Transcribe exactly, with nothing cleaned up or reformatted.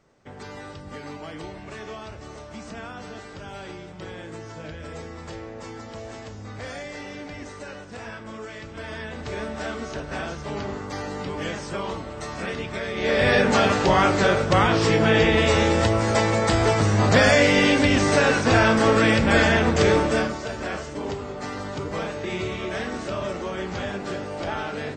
Jenom mají umre doar, vysáze prají mense. Hej, mister Tambourine Man, cântăm să te ascult. Nu e somn, predică ieri, mă poartă pașii mei. Hei, mister Tambourine Man, cântăm să te ascult. După tine în zor voi merge pe ale